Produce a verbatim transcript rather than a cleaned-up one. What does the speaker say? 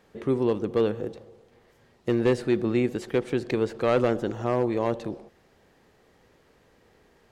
approval of the Brotherhood. In this we believe the Scriptures give us guidelines on how we ought to